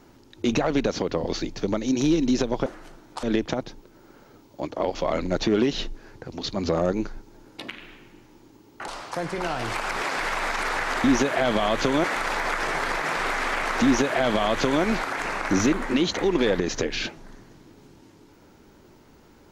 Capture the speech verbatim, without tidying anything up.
Egal wie das heute aussieht, wenn man ihn hier in dieser Woche erlebt hat und auch vor allem natürlich, da muss man sagen, diese Erwartungen, diese Erwartungen sind nicht unrealistisch.